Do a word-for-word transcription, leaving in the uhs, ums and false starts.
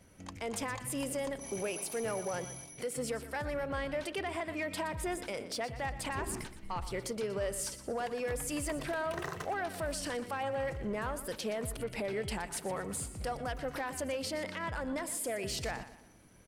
And tax season waits for no one. This is your friendly reminder to get ahead of your taxes and check that task off your to-do list. Whether you're a seasoned pro or a first-time filer, now's the chance to prepare your tax forms. Don't let procrastination add unnecessary stress.